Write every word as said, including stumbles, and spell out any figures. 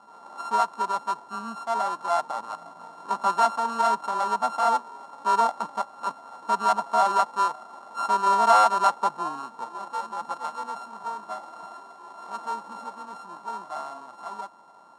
se efectiviza la declaratoria. Eso ya se había hecho el año pasado, pero eso, teníamos todavía que celebrar el acto público. Este edificio tiene cincuenta años.